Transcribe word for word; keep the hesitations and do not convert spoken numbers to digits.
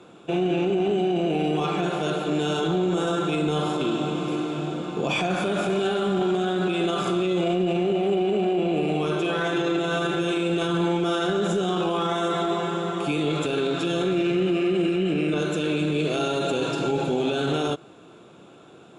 وحففناهما بنخل وحففناهما بنخل وجعلنا بينهما زرعا كلتا الجنتين آتت أكلها